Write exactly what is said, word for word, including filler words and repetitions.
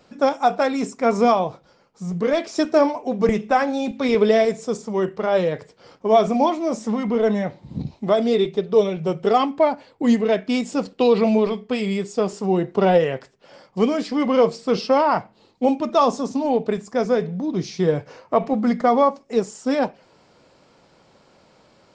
Это Атали сказал, с Брекситом у Британии появляется свой проект. Возможно, с выборами в Америке Дональда Трампа у европейцев тоже может появиться свой проект. В ночь выборов в США он пытался снова предсказать будущее, опубликовав эссе